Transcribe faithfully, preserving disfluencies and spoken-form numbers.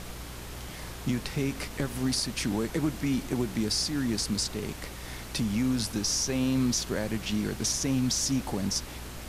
You take every situation, it would be, it would be a serious mistake to use the same strategy or the same sequence